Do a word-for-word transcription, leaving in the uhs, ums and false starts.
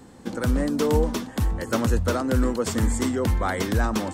Tremendo. Estamos esperando el nuevo sencillo Bailamos.